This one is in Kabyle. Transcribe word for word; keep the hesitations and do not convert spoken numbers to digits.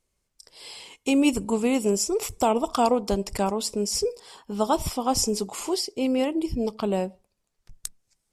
Imi deg ubrid-nsen teṭṭerḍeq rruda n tkerrust-nsen, dɣa teffeɣ-asen seg ufus imiren i tenneqlab.